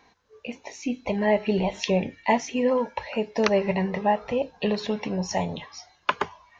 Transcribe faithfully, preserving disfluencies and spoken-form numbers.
Este sistema de afiliación ha sido objeto de gran debate en los últimos años.